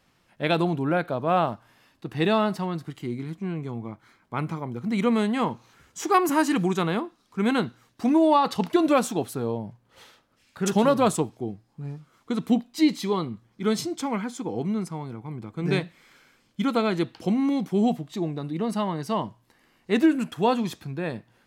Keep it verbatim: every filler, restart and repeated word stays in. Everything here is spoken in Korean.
애가 너무 놀랄까봐 또 배려하는 차원에서 그렇게 얘기를 해주는 경우가 많다고 합니다. 근데 이러면요 수감 사실을 모르잖아요. 그러면은 부모와 접견도 할 수가 없어요. 그렇죠. 전화도 할 수 없고. 네. 그래서 복지 지원 이런 신청을 할 수가 없는 상황이라고 합니다. 그런데 네. 이러다가 이제 법무보호복지공단도 이런 상황에서 애들 좀 도와주고 싶은데